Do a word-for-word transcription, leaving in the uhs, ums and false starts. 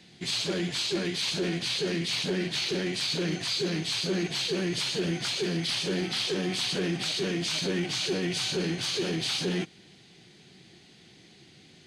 Say, say, say, say, say, say, say, say, say, say, say, say, say, say, say, say, say, say, say, say, say.